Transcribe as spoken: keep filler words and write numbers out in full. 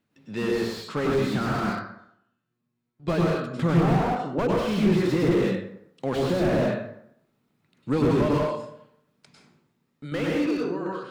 this crazy time. But perhaps what she just did or said really both. Maybe the worst.